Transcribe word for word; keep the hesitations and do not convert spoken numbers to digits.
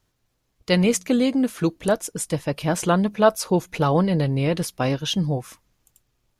Der nächstgelegene Flugplatz ist der Verkehrslandeplatz Hof Plauen in der Nähe des Bayerischen Hof.